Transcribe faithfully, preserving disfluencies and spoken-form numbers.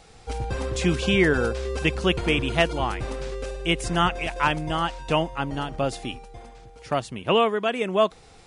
to hear the clickbaity headline. It's not, I'm not, don't, I'm not BuzzFeed. Trust me. Hello, everybody, and welcome.